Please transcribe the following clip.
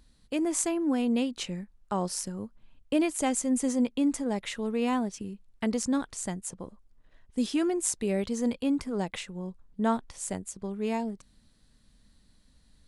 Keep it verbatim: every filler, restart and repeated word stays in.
In the same way, nature, also, in its essence is an intellectual reality, and is not sensible. The human spirit is an intellectual, not sensible reality.